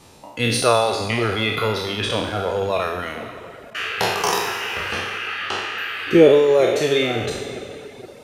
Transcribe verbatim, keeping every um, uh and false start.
installs, newer vehicles, we just don't have a whole lot of room. Do a little activity on